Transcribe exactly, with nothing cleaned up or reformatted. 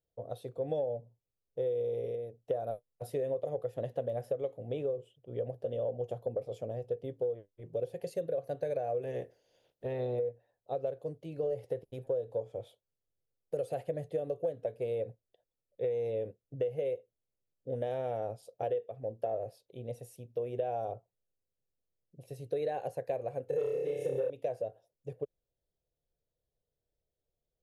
así como eh, te ha sido en otras ocasiones también hacerlo conmigo. Tuvimos tenido muchas conversaciones de este tipo y, y por eso es que siempre es bastante agradable eh, hablar contigo de este tipo de cosas. Pero sabes que me estoy dando cuenta que eh, dejé unas arepas montadas y necesito ir a, necesito ir a, a sacarlas antes de encender mi casa. Después